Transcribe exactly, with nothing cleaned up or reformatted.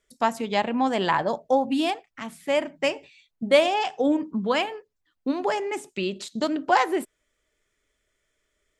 espacio ya remodelado, o bien hacerte de un buen, un buen speech donde puedas decir